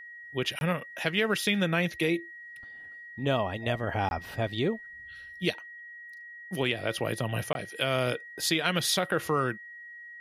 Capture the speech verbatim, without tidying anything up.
which I don't, have you ever seen The Ninth Gate? No, I never have. Have you? Yeah. Well, yeah, that's why it's on my five. Uh, see, I'm a sucker for